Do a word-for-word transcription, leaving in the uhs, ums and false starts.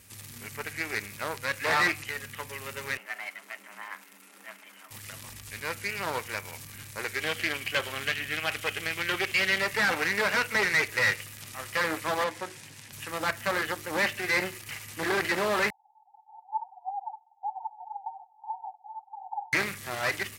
We put a few in. No, that lady... Yeah, the trouble with the wind. They're not feeling over clever. Well, if you're not feeling clever, unless you didn't want to put them in, we'll look at in and at there. Will you help me to make that? I'll tell you, Paul, I'll put some of that fellas up the west end. We'll load you know, right? Him? All right, just...